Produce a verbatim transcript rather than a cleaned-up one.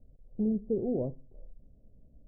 knyter åt